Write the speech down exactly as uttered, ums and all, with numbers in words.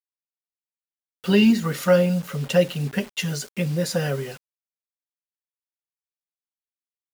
Please refrain from taking pictures in this area.